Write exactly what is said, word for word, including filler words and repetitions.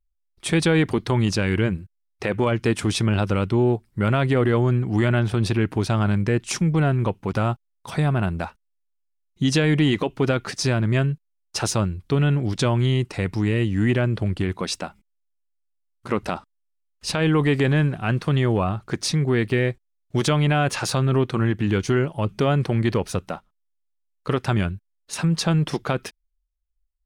최저의 보통 이자율은 대부할 때 조심을 하더라도 면하기 어려운 우연한 손실을 보상하는 데 충분한 것보다 커야만 한다. 이자율이 이것보다 크지 않으면 자선 또는 우정이 대부의 유일한 동기일 것이다. 그렇다. 샤일록에게는 안토니오와 그 친구에게 우정이나 자선으로 돈을 빌려줄 어떠한 동기도 없었다. 그렇다면 삼천 두카트